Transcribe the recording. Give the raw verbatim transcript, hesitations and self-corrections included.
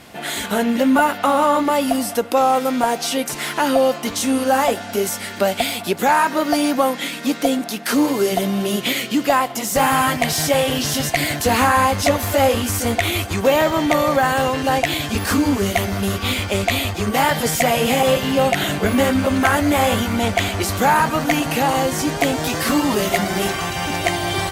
Under my arm, I used up all of my tricks. I hope that you like this, but you probably won't. You think you're cooler than me. You got designer shades just to hide your face, and you wear them around like you're cooler than me. And you never say hey or remember my name, and it's probably cause you think you're cooler than me.